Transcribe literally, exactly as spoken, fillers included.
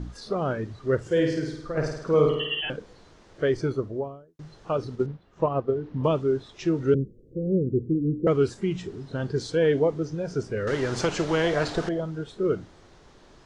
Sides, where faces pressed close, faces of wives, husbands, fathers, mothers, children, trying to see each other's features and to say what was necessary in such a way as to be understood.